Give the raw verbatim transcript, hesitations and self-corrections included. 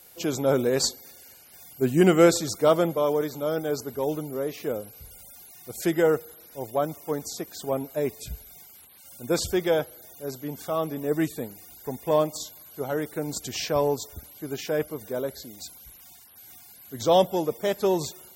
no less. The universe is governed by what is known as the golden ratio, the figure of one point six one eight. And this figure has been found in everything, from plants to hurricanes to shells to the shape of galaxies. For example, the petals